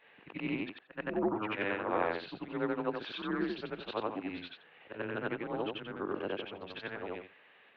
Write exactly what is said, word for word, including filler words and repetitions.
Eat and overanalyze the level of seriousness of these, and an indulgent member of that gentleman's family.